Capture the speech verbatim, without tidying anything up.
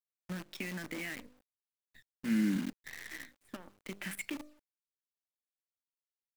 まあ、急な出会い、うん、そうで助け